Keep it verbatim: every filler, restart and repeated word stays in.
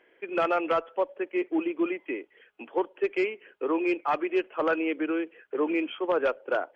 নানান রাজপথ থেকে অলিগলিতে ভোর থেকেই রঙিন আবিরের থালা নিয়ে বেরোয় রঙিন শোভাযাত্রা।